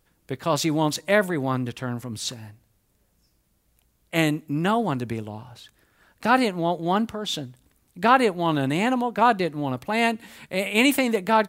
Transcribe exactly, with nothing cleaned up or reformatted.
because He wants everyone to turn from sin and no one to be lost. God didn't want one person. God didn't want an animal. God didn't want a plant. Anything that God